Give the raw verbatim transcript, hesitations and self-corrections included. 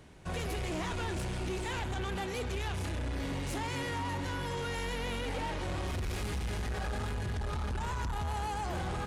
Into the heavens, the earth, and underneath the earth. Say, let the wind. Oh,